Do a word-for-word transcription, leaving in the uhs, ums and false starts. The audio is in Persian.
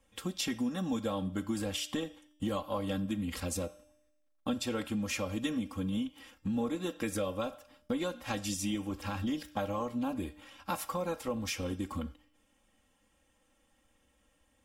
تو چگونه مدام به گذشته یا آینده می‌خزد؟ آنچه را که مشاهده می‌کنی مورد قضاوت و یا تجزیه و تحلیل قرار نده. افکارت را مشاهده کن.